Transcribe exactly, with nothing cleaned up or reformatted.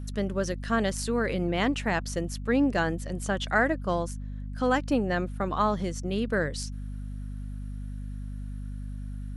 husband was a connoisseur in man-traps and spring guns and such articles, collecting them from all his neighbors.